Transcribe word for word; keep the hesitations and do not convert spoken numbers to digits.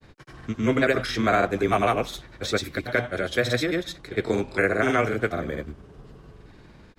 Nombre aproximat de malalts classificat per espècies que concorreran al tractament.